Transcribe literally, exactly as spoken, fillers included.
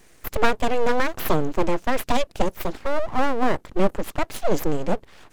It's about getting them out soon for their first aid kits at home or work. No prescription is needed.